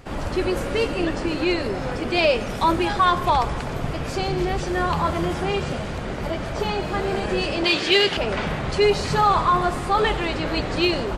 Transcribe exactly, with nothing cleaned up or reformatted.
To be speaking to you today on behalf of the Chin National Organization and the Chin community in the U K to show our solidarity with you.